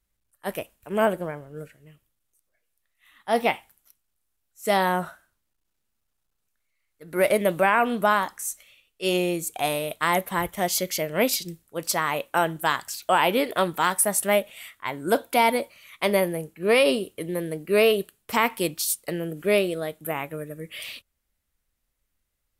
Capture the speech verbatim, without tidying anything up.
Okay, I'm not looking around my nose right now. Okay, so the in the brown box is a iPod Touch sixth generation, which I unboxed. Or I didn't unbox last night. I looked at it, and then the gray, and then the gray package, and then the gray like bag or whatever.